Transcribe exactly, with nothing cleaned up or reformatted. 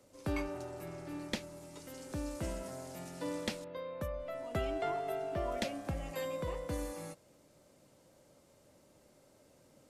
onion को golden colour आने तक